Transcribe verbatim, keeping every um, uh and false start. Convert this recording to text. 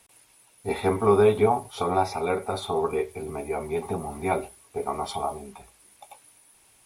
Ejemplo de ello son las alertas sobre el medio ambiente mundial, pero no solamente.